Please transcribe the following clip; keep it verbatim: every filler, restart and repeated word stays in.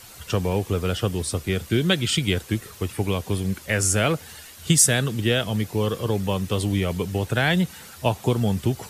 Csaba, okleveles adószakértő. Meg is ígértük, hogy foglalkozunk ezzel, hiszen ugye amikor robbant az újabb botrány, akkor mondtuk,